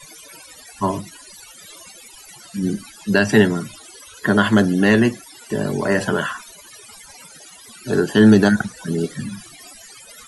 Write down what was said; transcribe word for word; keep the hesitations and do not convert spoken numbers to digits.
اه ده سينما، كان أحمد مالك وآية سماحة. الفيلم ده يعني